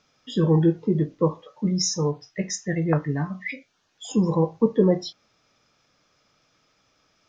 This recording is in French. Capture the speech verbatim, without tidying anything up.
Seront dotés de portes coulissantes extérieures larges s'ouvrant automatiquement.